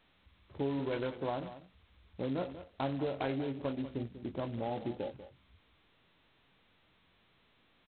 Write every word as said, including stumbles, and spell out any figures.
cool weather plants, when not under ideal conditions, become more bitter.